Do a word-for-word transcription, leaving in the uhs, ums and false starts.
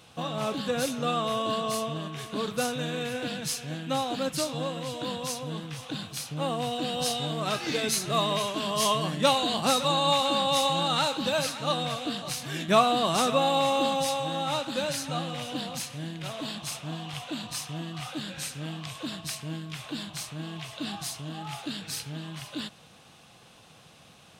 عبدالله بردن نام تو عبدالله یا هوا عبدالله یا هوا عبدالله